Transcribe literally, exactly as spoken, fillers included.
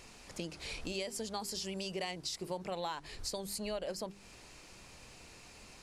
E esses nossos imigrantes que vão para lá são, senhor, são